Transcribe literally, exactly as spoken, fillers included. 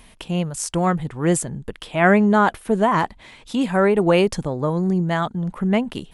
came a storm had risen, but caring not for that, he hurried away to the lonely mountain Kremenki.